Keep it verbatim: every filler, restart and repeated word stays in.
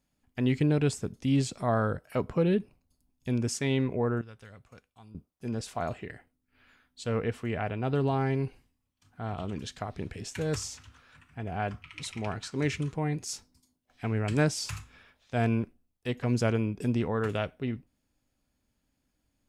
And you can notice that these are outputted in the same order that they're output on in this file here. So if we add another line, uh, let me just copy and paste this and add some more exclamation points, and we run this, then it comes out in, in the order that we